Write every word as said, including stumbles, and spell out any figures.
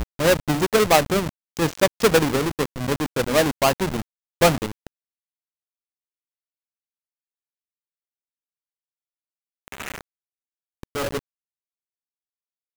मगर डिजिटल माध्यम से सबसे बड़ी रैली को संबोधित करने वाली पार्टी भी बन गई।